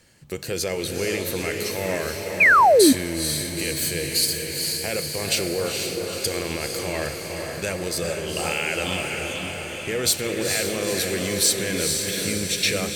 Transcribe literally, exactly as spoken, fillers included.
because I was waiting for my car to get fixed. I had a bunch of work done on my car. That was a lot of money. You ever spent had one of those where you spend a huge chunk